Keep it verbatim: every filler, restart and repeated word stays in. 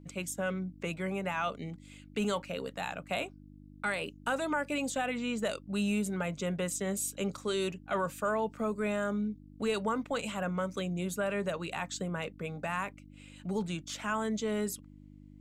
It takes some figuring it out and being okay with that, okay? All right, other marketing strategies that we use in my gym business include a referral program. We at one point had a monthly newsletter that we actually might bring back. We'll do challenges.